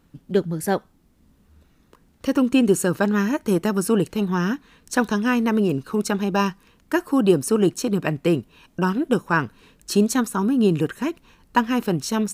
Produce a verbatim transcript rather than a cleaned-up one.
được mở rộng. Theo thông tin từ Sở Văn hóa, Thể thao và Du lịch Thanh Hóa, trong tháng hai năm hai nghìn không trăm hai mươi ba, các khu điểm du lịch trên địa bàn tỉnh đón được khoảng chín trăm sáu mươi nghìn lượt khách, tăng hai phần trăm